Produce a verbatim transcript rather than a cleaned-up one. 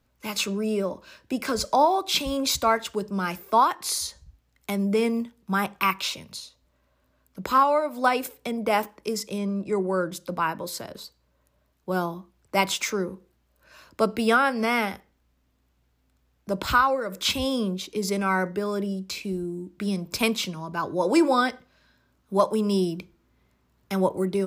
That's real, because all change starts with my thoughts and then my actions. The power of life and death is in your words, the Bible says. Well, that's true. But beyond that, the power of change is in our ability to be intentional about what we want, what we need, and what we're doing.